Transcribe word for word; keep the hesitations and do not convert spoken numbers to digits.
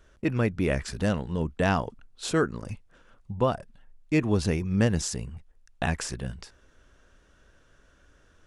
It might be accidental, no doubt, certainly, but it was a menacing accident.